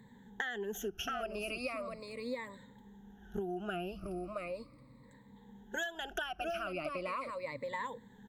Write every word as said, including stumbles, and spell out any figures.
อ่านหนังสือพิมพ์วันนี้หรือยังวันนี้หรือยังรู้ไหมรู้ไหมเรื่องนั้นกลายเป็นข่าวใหญ่ไปแล้วข่าวใหญ่ไปแล้ว